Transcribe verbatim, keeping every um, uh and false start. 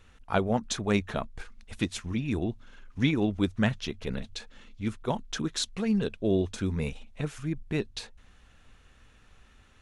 I want to wake up. If it's real, real with magic in it, you've got to explain it all to me, every bit.